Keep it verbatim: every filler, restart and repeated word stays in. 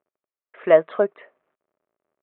Fladtrykt